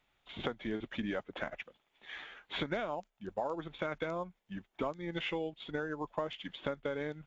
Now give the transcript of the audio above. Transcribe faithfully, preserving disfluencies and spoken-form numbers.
sent to you as a P D F attachment. So now your borrowers have sat down, you've done the initial scenario request, you've sent that in,